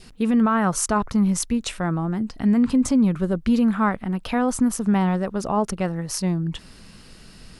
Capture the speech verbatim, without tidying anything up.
Even Miles stopped in his speech for a moment, and then continued with a beating heart and a carelessness of manner that was altogether assumed.